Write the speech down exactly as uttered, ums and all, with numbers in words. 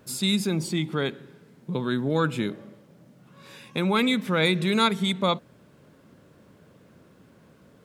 sees in secret will reward you. And when you pray, do not heap up